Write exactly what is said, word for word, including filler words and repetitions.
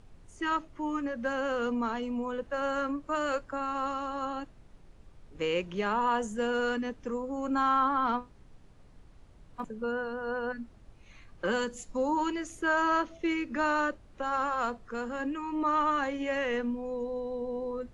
ți-a de mai mult în păcat. Veghează într-una văd, îți spun să fii gata că nu mai e mult.